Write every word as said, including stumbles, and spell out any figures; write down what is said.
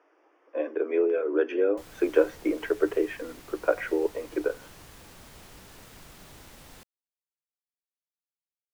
and Amelia Reggio suggests the interpretation perpetual incubus.